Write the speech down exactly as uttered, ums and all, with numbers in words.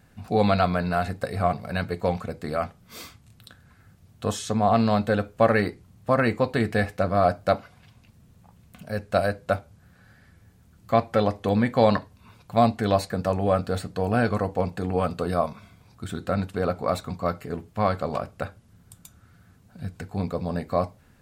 huomenna mennään sitten ihan enempi konkretiaan. Tuossa mä annoin teille pari, pari kotitehtävää, että, että, että katsella tuo Mikon kvanttilaskentaluento ja tuo Lego-robottiluento ja kysytään nyt vielä, kun äsken kaikki ei ollut paikalla, että, että kuinka moni katsoo.